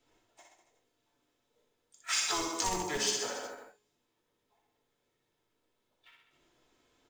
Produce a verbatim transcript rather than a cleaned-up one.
Что тупишь-то?